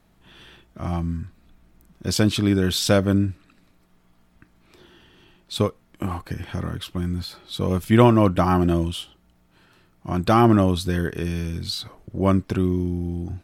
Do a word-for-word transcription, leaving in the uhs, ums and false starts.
Um, essentially, there's seven. So, okay, how do I explain this? So if you don't know dominoes, on dominoes there is one through